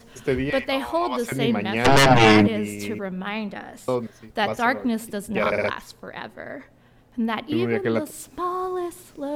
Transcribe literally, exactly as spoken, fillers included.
but they hold the same message, and that is to remind us that darkness does not last forever, and that even the smallest